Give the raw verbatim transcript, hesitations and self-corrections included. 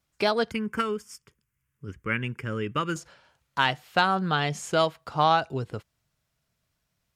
Skeleton Coast with Brendan Kelly. Bubbas, I found myself caught with a